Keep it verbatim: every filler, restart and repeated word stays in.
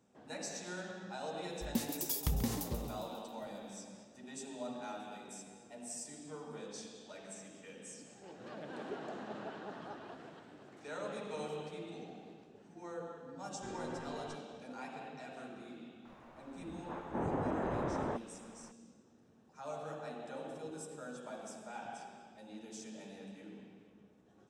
Next year, I'll be attending the school full of valedictorians, Division One athletes, and super rich legacy kids. There will be both people who are much more intelligent than I could ever be, and people who are utterly geniuses. However, I don't feel discouraged by this fact, and neither should any of you.